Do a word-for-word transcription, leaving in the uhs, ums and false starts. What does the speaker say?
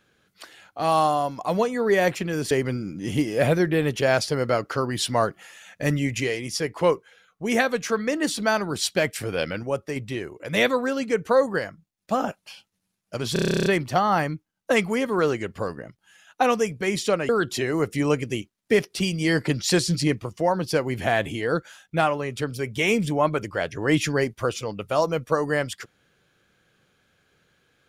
Um, I want your reaction to the statement. He, Heather Dinich asked him about Kirby Smart and U G A, and he said, quote, "We have a tremendous amount of respect for them and what they do, and they have a really good program. But at the same time, I think we have a really good program. I don't think based on a year or two, if you look at the fifteen-year consistency and performance that we've had here, not only in terms of the games we won, but the graduation rate, personal development programs,